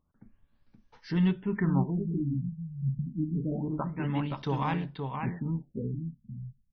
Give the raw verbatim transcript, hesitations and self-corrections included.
Je ne peux que m'en réjouir. Le département littoral, littoral